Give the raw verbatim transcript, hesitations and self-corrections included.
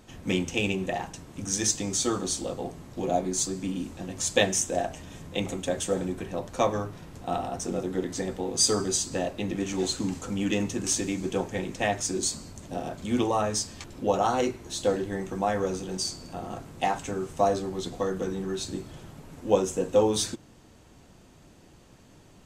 Maintaining that existing service level would obviously be an expense that income tax revenue could help cover. Uh, it's another good example of a service that individuals who commute into the city but don't pay any taxes uh, utilize. What I started hearing from my residents uh, after Pfizer was acquired by the university was that those who